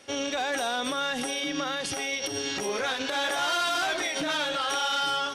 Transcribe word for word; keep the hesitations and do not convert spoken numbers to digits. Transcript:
Mangal Mahima Shri पुरंदरा Vitthala.